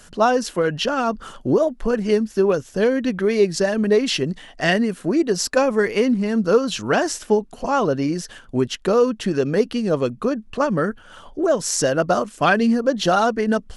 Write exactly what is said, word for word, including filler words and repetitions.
applies for a job, we'll put him through a third-degree examination, and if we discover in him those restful qualities which go to the making of a good plumber, we'll set about finding him a job in a